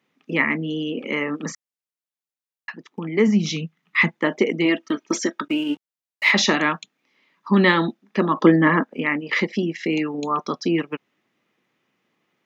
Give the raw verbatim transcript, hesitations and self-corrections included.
يعني بتكون لزجة حتى تقدر تلتصق بالحشرة. هنا كما قلنا يعني خفيفة وتطير